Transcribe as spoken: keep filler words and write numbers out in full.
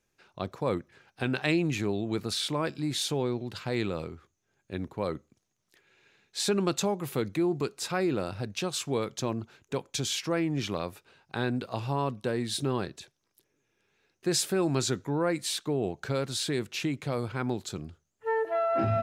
I quote, "an angel with a slightly soiled halo," end quote. Cinematographer Gilbert Taylor had just worked on Doctor Strangelove and A Hard Day's Night. This film has a great score courtesy of Chico Hamilton.